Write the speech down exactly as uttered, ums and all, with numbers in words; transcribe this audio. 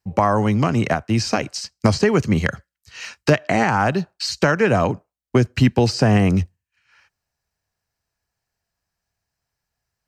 borrowing money at these sites. Now, stay with me here. The ad started out with people saying,